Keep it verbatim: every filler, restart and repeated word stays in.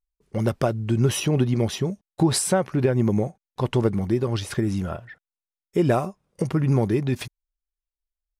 on n'a pas de notion de dimension qu'au simple dernier moment, quand on va demander d'enregistrer les images. Et là, on peut lui demander de